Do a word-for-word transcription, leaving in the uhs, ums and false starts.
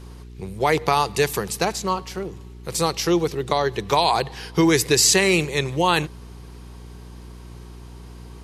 wipe out difference. That's not true. That's not true with regard to God, who is the same in one